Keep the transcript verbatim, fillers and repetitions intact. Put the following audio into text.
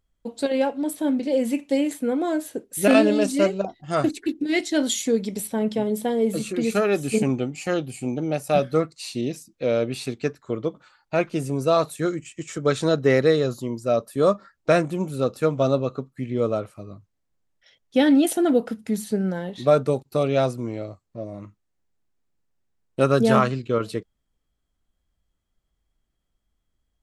Doktora yapmasan bile ezik değilsin ama s- seni Yani iyice mesela ha kışkırtmaya çalışıyor gibi sanki. Yani sen ezik Ş- şöyle birisisin. düşündüm. Şöyle düşündüm. Mesela dört kişiyiz. Ee, bir şirket kurduk. Herkes imza atıyor. Üç, üçü başına D R yazıyor, imza atıyor. Ben dümdüz atıyorum. Bana bakıp gülüyorlar falan. Ya niye sana bakıp gülsünler? Ba doktor yazmıyor falan. Ya da Ya cahil görecek.